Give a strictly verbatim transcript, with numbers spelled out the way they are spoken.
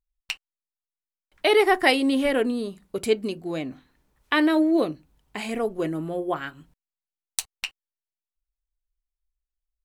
Ere kaka in ihero ni otedni gweno? An awuon ahero gweno mowang'.